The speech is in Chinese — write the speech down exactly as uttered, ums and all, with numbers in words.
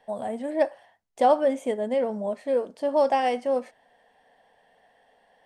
我来就是脚本写的那种模式，最后大概就是